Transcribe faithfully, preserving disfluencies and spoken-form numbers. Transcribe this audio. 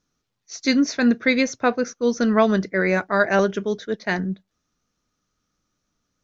Students from the previous public school's enrollment area are eligible to attend.